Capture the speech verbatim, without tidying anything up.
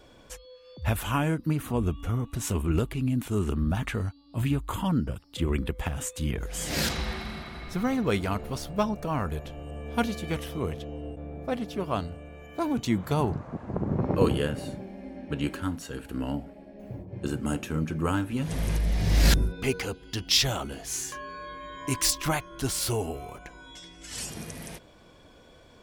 have hired me for the purpose of looking into the matter of your conduct during the past years. The railway yard was well guarded. How did you get through it? Why did you run? Where would you go? Oh yes, but you can't save them all. Is it my turn to drive yet? Pick up the chalice. Extract the sword.